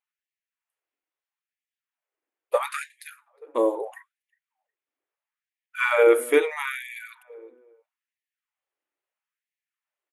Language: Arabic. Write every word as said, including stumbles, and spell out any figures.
طب انت اه آه، فيلم